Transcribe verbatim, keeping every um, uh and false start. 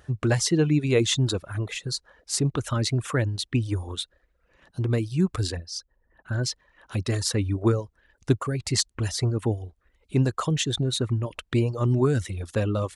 and blessed alleviations of anxious, sympathizing friends be yours, and may you possess, as I dare say you will, the greatest blessing of all, in the consciousness of not being unworthy of their love,